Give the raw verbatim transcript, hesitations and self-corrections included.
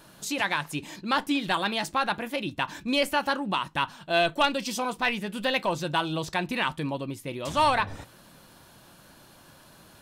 Sì ragazzi, Matilda, la mia spada preferita, mi è stata rubata eh, quando ci sono sparite tutte le cose dallo scantinato in modo misterioso. Ora